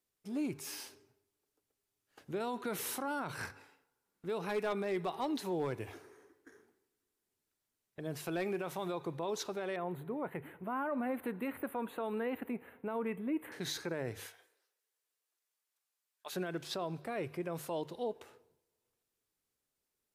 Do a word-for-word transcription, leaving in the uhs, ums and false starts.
lied. Welke vraag wil hij daarmee beantwoorden? En in het verlengde daarvan, welke boodschap wil hij ons doorgeven? Waarom heeft de dichter van Psalm negentien nou dit lied geschreven? Als we naar de psalm kijken, dan valt op